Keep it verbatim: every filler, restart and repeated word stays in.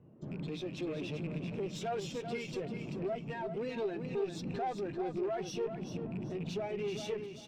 The situation. It's so strategic. Right now, Greenland is covered with Russian and Chinese ships.